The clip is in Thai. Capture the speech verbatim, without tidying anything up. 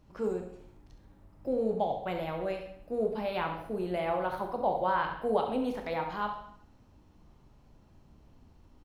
คือกูบอกไปแล้วเว้ยกูพยายามคุยแล้วแล้วเขาก็บอกว่ากูอะไม่มีศักยภาพ